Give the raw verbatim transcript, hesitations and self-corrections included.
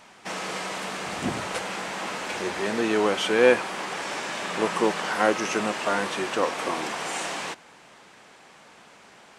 If you're in the U S A, look up hydrogen appliances dot com.